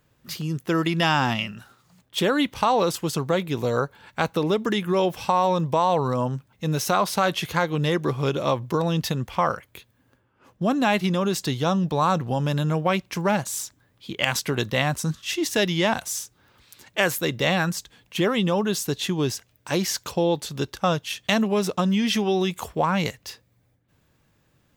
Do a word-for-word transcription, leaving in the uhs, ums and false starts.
nineteen thirty-nine. Jerry Paulus was a regular at the Liberty Grove Hall and Ballroom in the Southside Chicago neighborhood of Burlington Park. One night he noticed a young blonde woman in a white dress. He asked her to dance, and she said yes. As they danced, Jerry noticed that she was ice cold to the touch and was unusually quiet.